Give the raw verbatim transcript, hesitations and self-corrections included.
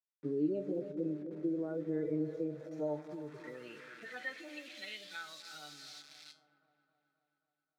Reading a book can be larger in the same small field degree. But that's what I'm excited about. Um,